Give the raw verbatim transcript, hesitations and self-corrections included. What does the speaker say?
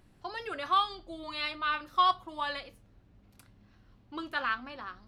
เพราะมันอยู่ในห้องกูไงมาเป็นครอบครัวเลยมึงจะล้างไม่ล้าง